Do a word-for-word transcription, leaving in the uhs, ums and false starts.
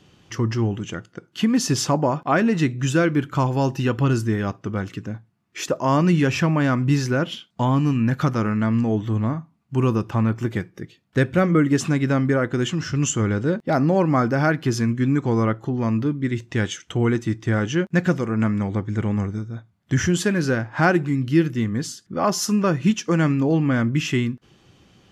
çocuğu olacaktı. Kimisi sabah ailecek güzel bir kahvaltı yaparız diye yattı belki de. İşte anı yaşamayan bizler anın ne kadar önemli olduğuna burada tanıklık ettik. Deprem bölgesine giden bir arkadaşım şunu söyledi. Yani normalde herkesin günlük olarak kullandığı bir ihtiyaç, tuvalet ihtiyacı ne kadar önemli olabilir Onur dedi. Düşünsenize her gün girdiğimiz ve aslında hiç önemli olmayan bir şeyin